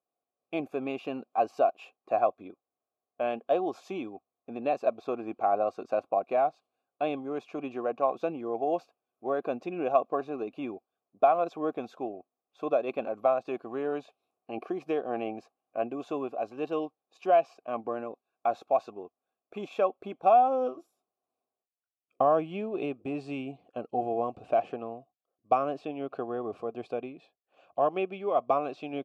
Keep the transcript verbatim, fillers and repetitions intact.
information as such to help you. And I will see you in the next episode of the Parallel Success Podcast. I am yours truly, Jared Thompson, your host, where I continue to help persons like you balance work and school so that they can advance their careers, increase their earnings, and do so with as little stress and burnout as possible. Peace out, people! Are you a busy and overwhelmed professional balancing your career with further studies? Or maybe you are balancing your